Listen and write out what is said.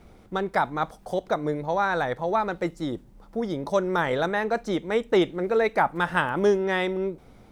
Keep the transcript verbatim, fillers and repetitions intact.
มันกลับมาคบกับมึงเพราะว่าอะไรเพราะว่ามันไปจีบผู้หญิงคนใหม่แล้วแม่งก็จีบไม่ติดมันก็เลยกลับมาหามึงไงมึง